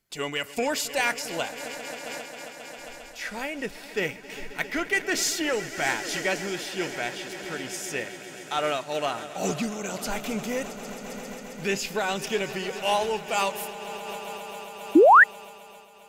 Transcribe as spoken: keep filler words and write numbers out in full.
Two, and we have four stacks left. Trying to think. I could get the shield batch. You guys know the shield batch is pretty sick. I don't know, hold on. Oh, you know what else I can get? This round's gonna be all about